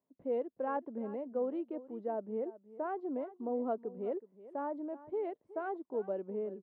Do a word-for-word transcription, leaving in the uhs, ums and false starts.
फेर प्रात भेने गौरी के पूजा भेल, साँझ में मौहक भेल, साँझ में फेर साँझ कोबर भेल।